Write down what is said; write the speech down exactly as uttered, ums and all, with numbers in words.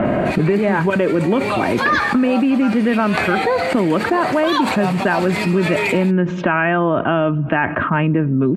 This yeah. is what it would look like. Maybe they did it on purpose to look that way because that was within the style of that kind of movie.